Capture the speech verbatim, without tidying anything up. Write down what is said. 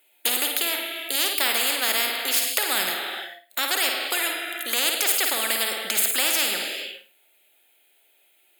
എനിക്ക് ഈ കടയിൽ വരാൻ ഇഷ്ടമാണ്. അവർ എപ്പോഴും ലേറ്റസ്റ്റ് ഫോണുകൾ ഡിസ്പ്ലേ ചെയ്യും.